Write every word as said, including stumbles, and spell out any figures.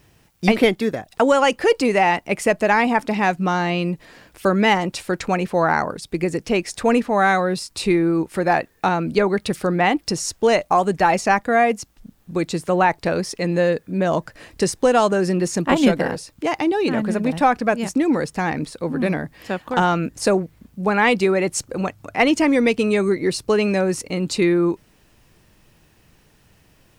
You I, can't do that. Well, I could do that, except that I have to have mine ferment for twenty-four hours because it takes twenty-four hours to for that um, yogurt to ferment, to split all the disaccharides, which is the lactose in the milk, to split all those into simple I knew sugars. That. Yeah, I know you know because we've that. talked about yeah. this numerous times over mm. dinner. So of course. Um, so when I do it, it's when, anytime you're making yogurt, you're splitting those into